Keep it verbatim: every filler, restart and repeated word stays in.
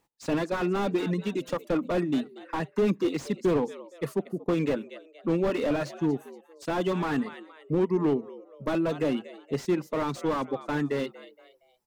Sénégal naaɓe ene jiɗi coftal ɓalli haa teŋti e sippiro e fukku koyngel. Ɗum waɗi El Hadji Diouf, Sadio Mané, Modou Lo, Balla Gaye e Sir François Bocandé.